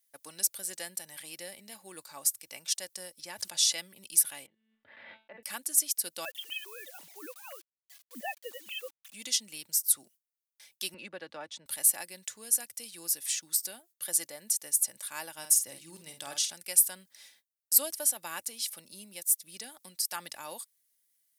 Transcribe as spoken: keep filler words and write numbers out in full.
der Bundespräsident eine Rede in der Holocaust-Gedenkstätte Yad Vashem in Israel. Er bekannte sich zur deutschen jüdischen Lebens zu. Gegenüber der deutschen Presseagentur sagte Josef Schuster, Präsident des Zentralrats der Juden in Deutschland gestern, so etwas erwarte ich von ihm jetzt wieder und damit auch,